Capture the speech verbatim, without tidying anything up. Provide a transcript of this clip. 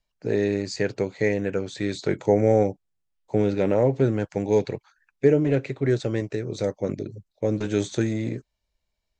de cierto género, si estoy como, como desganado, pues me pongo otro. Pero mira que curiosamente, o sea, cuando, cuando yo estoy